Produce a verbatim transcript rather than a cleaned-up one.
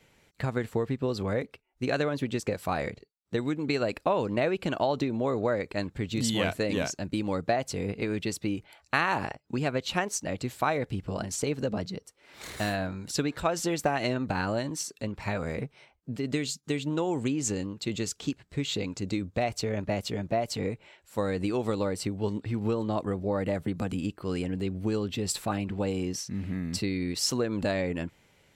covered four people's work, the other ones would just get fired. There wouldn't be like, oh, now we can all do more work and produce yeah, more things yeah. and be more better. It would just be, ah, we have a chance now to fire people and save the budget. Um, so because there's that imbalance in power, th- there's there's no reason to just keep pushing to do better and better and better for the overlords who will who will not reward everybody equally, and they will just find ways mm-hmm. to slim down and